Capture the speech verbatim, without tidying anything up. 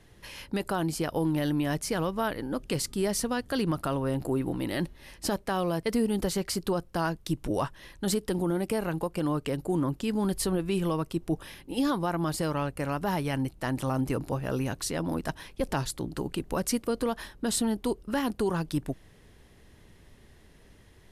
mekaanisia ongelmia, että siellä on vaan, no keski-iässä vaikka limakalvojen kuivuminen. Saattaa olla, että yhdyntäseksi tuottaa kipua. No sitten kun on ne kerran kokenut oikein kunnon kivun, että semmoinen vihlova kipu, niin ihan varmaan seuraavalla kerralla vähän jännittää niitä lantion pohjan lihaksia ja muita ja taas tuntuu kipua. Että siitä voi tulla myös semmoinen tu- vähän turha kipu.